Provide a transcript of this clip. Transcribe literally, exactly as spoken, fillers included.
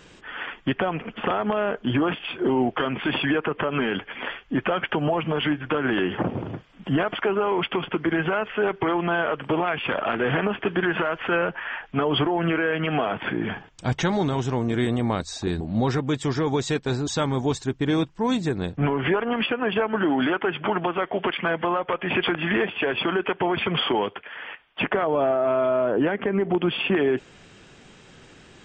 І там сама ёсць у канцы света тоннель. І так, што можна жыць далей. Я б сказаў, што стабілізацыя пэўная адбылася, але гэта стабілізацыя на ўзроўні рэанімацыі. А чаму на ўзроўні рэанімацыі? Можа быць, ужо вось это самы востры перыяд пройдзены? Ну, вернемся на зямлю. Летась бульба закупачная была па тысяча дзвесце, а сёлета па восемьсот. Цікава, як яны будуць сеяць?